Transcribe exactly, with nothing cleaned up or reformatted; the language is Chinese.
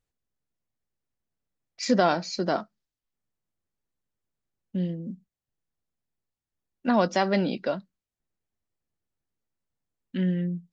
是的，是的，嗯，那我再问你一个，嗯。